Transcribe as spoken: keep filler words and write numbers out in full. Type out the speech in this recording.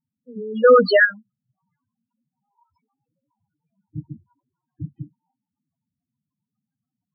Aleluya.